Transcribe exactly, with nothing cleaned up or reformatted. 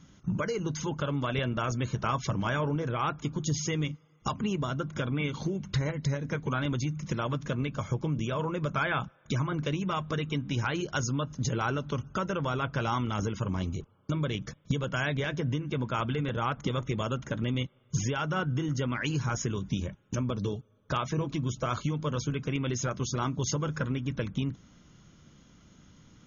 बड़े लुत्फो करम वाले अंदाज में खिताब फरमाया और उन्हें रात के कुछ हिस्से में अपनी इबादत करने, खूब ठहर ठहर कर कुरान मजीद की तिलावत करने का हुक्म दिया और उन्हें बताया कि हम अनकरीब आप पर एक इंतहाई अजमत, जलालत और कदर वाला कलाम नाजिल फरमाएंगे। नंबर एक, ये बताया गया कि दिन के मुकाबले में रात के वक्त इबादत करने में ज्यादा दिल जमाई हासिल होती है। नंबर दो, काफिरों की गुस्ताखियों पर रसूल करीम अलैहिस्सलातु वस्सलाम को सब्र करने की तलकीन